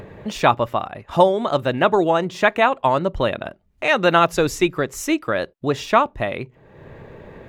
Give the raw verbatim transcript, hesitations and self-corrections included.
Shopify, home of the number one checkout on the planet. And the not-so-secret secret with Shop Pay,